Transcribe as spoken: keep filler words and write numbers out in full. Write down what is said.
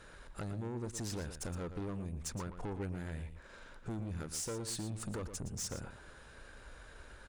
I am all that is left to her belonging to my poor Renée, whom you have so soon forgotten, sir.